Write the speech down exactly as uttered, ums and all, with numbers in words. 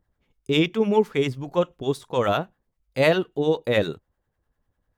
এইটো মোৰ ফেইচবুকত পোষ্ট কৰা এল.ও.এল